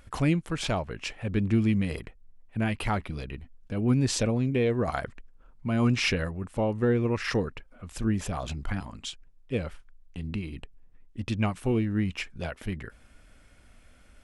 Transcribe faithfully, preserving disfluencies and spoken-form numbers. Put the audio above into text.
Claim for salvage had been duly made, and I calculated that when the settling day arrived, my own share would fall very little short of three thousand pounds, if, indeed, it did not fully reach that figure.